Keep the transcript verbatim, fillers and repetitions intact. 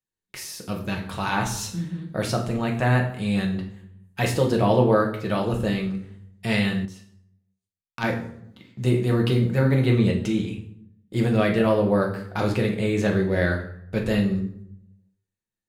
of that class mm-hmm. or something like that. And I still did all the work, did all the thing. And I, they, they were getting, they were going to give me a D, even though I did all the work. I was getting A's everywhere, but then